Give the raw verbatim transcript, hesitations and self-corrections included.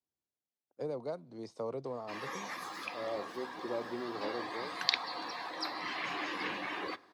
إيه ده بجد بيستوردوا من عندكم؟ آه، شُفت بقى الدنيا صغيرة إزاي؟